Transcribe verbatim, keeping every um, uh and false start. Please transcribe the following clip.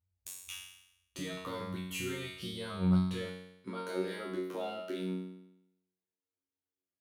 Tyen kot gicwe ki yamo matek ma kalele bene pong piny.